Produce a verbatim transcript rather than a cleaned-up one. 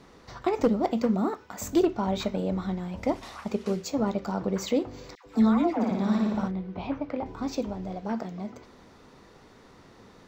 අනතුරුව එතුමා අස්ගිරි පාර්ශවයේ මහානායක අතිපූජ්‍ය වරකාගොඩ ශ්‍රී ඥානන්ද නාහිමිපාණන් බැහැ දැකලා ආශිර්වාද ලබා ගන්නත්